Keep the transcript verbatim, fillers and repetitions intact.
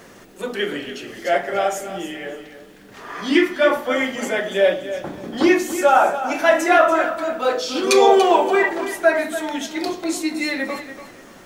Вы преувеличиваете. Как раз нет. Ни в кафе не заглянете, ни в сад, ни хотя бы кабачок. Ну, выпьем с нами цуечки, мы посидели бы.